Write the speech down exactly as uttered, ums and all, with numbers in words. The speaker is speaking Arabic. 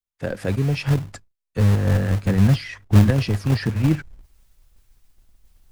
ف- فجه مشهد آه، كان الناس كلها شايفينه شرير